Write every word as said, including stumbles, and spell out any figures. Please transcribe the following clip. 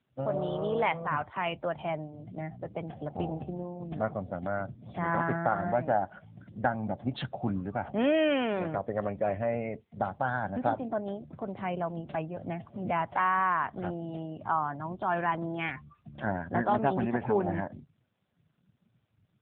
คนนี้นี่แหละสาวไทยตัวแทนนะจะเป็นศิลปินที่นู่นมากความสามารถต้องติดตามว่าจะดังแบบนิชคุณหรือเปล่านะครับเป็นกำลังใจให้ Data นะครับจริงๆตอนนี้คนไทยเรามีไปเยอะนะมี Data มีเอ่อน้องจอยรานีแล้วก็มีนิชคุณ